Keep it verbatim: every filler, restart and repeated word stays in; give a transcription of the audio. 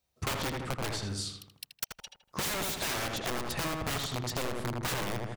project progresses. Graham Starrett and the ten-person team from Bray